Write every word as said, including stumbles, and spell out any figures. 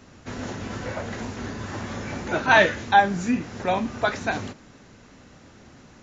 Hi, I'm Z from Pakistan.